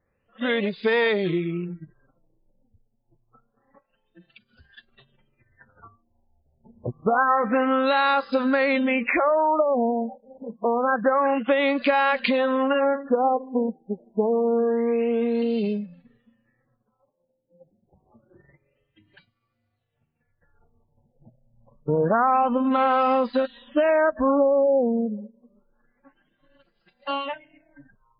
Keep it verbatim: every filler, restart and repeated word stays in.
pretty face. A thousand lies have made me cold, but I don't think I can look up with the same. But all the miles that separate